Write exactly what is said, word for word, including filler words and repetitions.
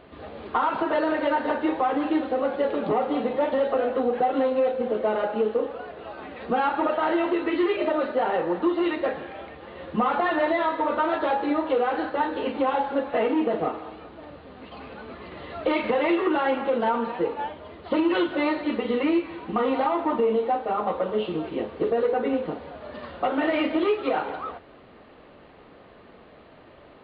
आपसे पहले मैं कहना चाहती हूँ, पानी की समस्या तो बहुत ही विकट है, परंतु वो कर लेंगे अपनी सरकार आती है तो। मैं आपको बता रही हूँ कि बिजली की समस्या है, वो दूसरी विकट है। माता, मैंने आपको बताना चाहती हूँ कि राजस्थान के इतिहास में पहली दफा एक घरेलू लाइन के नाम से सिंगल फेज की बिजली महिलाओं को देने का काम अपन ने शुरू किया। ये पहले कभी नहीं था, और मैंने इसलिए किया